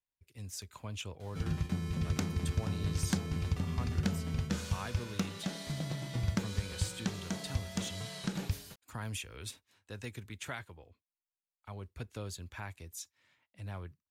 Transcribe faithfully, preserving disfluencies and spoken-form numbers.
in sequential order, like the twenties and the hundreds. I believed, from being a student of television, crime shows, that they could be trackable. I would put those in packets and I would